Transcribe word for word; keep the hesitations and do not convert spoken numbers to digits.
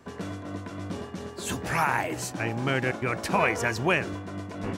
Surprise! I murdered your toys as well.